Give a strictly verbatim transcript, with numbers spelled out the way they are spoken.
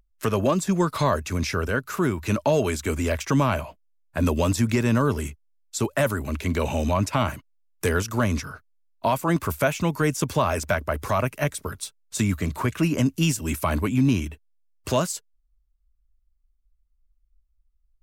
For the ones who work hard to ensure their crew can always go the extra mile, and the ones who get in early so everyone can go home on time, there's Grainger, offering professional-grade supplies backed by product experts so you can quickly and easily find what you need. Plus,